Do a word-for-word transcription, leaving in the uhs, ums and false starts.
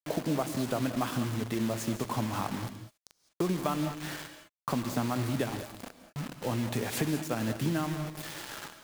gucken, was sie damit machen, mit dem, was sie bekommen haben. Irgendwann kommt dieser Mann wieder und er findet seine Diener